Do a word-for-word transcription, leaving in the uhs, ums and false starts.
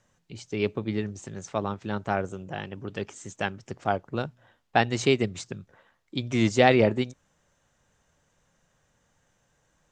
İşte yapabilir misiniz falan filan tarzında. Yani buradaki sistem bir tık farklı. Ben de şey demiştim. İngilizce her yerde